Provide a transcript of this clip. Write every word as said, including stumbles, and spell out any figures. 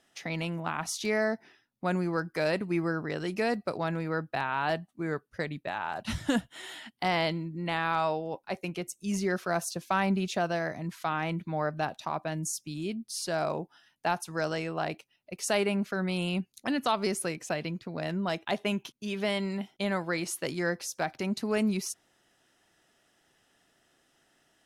training last year, when we were good, we were really good. But when we were bad, we were pretty bad. And now I think it's easier for us to find each other and find more of that top end speed. So that's really like exciting for me. And it's obviously exciting to win. Like, I think even in a race that you're expecting to win, you